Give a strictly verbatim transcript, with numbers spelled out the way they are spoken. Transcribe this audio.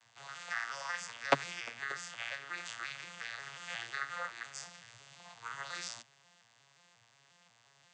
More paralyzed deputy leaders and retreating men and their guardians. Revelation.